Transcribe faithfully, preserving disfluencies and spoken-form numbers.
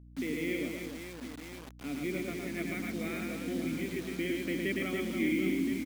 Pereira, a vila está sendo evacuada, com o limite de peso, sem ter para onde ir.